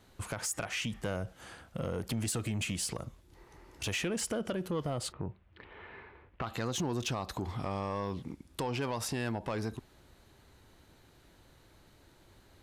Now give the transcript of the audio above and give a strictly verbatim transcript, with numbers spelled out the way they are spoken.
vkách strašíte tím vysokým číslem. Řešili jste tady tu otázku? Tak já začnu od začátku. To, že vlastně mapa exekuce